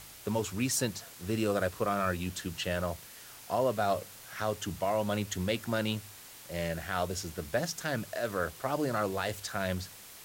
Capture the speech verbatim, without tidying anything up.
the most recent video that I put on our YouTube channel, all about how to borrow money to make money and how this is the best time ever, probably in our lifetimes,